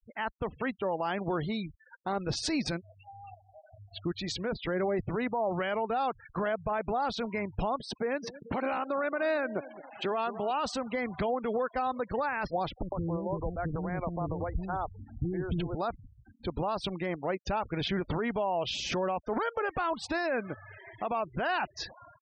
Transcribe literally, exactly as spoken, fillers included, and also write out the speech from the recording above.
at the free throw line where he on the season. Scoochie Smith, straight away three ball, rattled out, grabbed by Blossomgame, pump, spins, put it on the rim and in. Jerron Blossomgame going to work on the glass. Washington logo back to Randolph on the right top. Here's to his left to Blossomgame, right top, going to shoot a three ball, short off the rim, but it bounced in. How about that?